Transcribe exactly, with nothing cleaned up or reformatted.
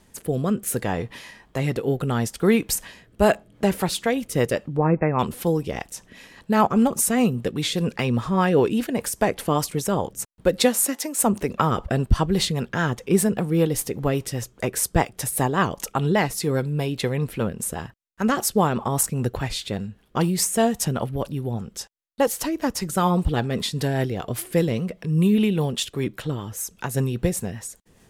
four months ago. They had organised groups, but they're frustrated at why they aren't full yet. Now, I'm not saying that we shouldn't aim high or even expect fast results, but just setting something up and publishing an ad isn't a realistic way to expect to sell out unless you're a major influencer. And that's why I'm asking the question, are you certain of what you want? Let's take that example I mentioned earlier of filling a newly launched group class as a new business.